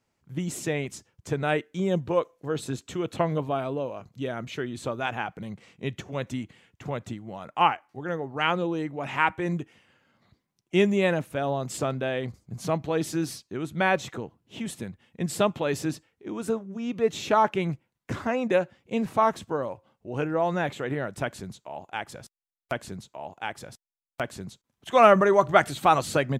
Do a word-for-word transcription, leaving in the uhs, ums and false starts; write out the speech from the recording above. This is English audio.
the Saints tonight. Ian Book versus Tua Tagovailoa. Yeah, I'm sure you saw that happening in twenty twenty-one. All right, we're going to go around the league. What happened in the N F L on Sunday? In some places, it was magical. Houston. In some places, it was a wee bit shocking, kinda, in Foxborough. We'll hit it all next right here on Texans All Access. Texans All Access. Texans. What's going on, everybody? Welcome back to this final segment